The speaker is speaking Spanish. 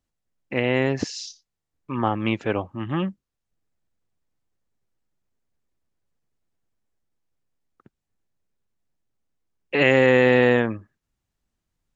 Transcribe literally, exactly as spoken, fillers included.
Es mamífero. Ujú. Eh,